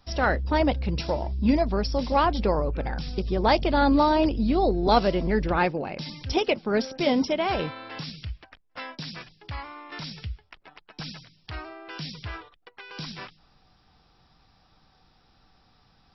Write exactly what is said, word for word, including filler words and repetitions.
start, climate control, universal garage door opener. If you like it online, you'll love it in your driveway. Take it for a spin today.